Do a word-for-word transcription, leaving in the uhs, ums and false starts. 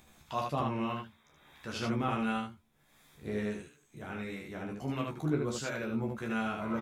قاطعنا، تجمعنا، يعني يعني قمنا بكل الوسائل الممكنة